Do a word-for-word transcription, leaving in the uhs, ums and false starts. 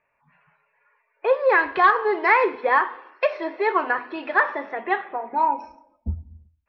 Amy incarne Naevia et se fait remarquer grâce à sa performance.